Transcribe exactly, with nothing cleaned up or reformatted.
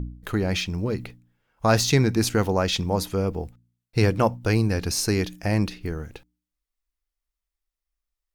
creation week. I assume that this revelation was verbal. He had not been there to see it and hear it.